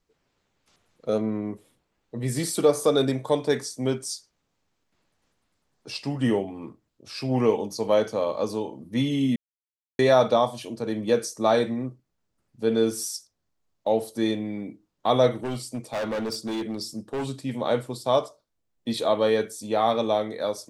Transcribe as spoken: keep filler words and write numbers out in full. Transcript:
Ähm, wie siehst du das dann in dem Kontext mit Studium, Schule und so weiter? Also wie sehr darf ich unter dem Jetzt leiden, wenn es auf den allergrößten Teil meines Lebens einen positiven Einfluss hat, ich aber jetzt jahrelang erstmal